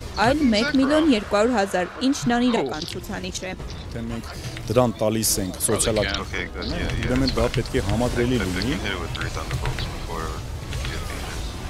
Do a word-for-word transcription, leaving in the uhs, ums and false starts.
Այլ մեկ միլիոն երկու հարյուր հազար, ինչն անիրական ցուցանիշ է։ Թե մենք դրան տալիս ենք սոցիալական, ուրեմն դա պետք է համադրելի լինի։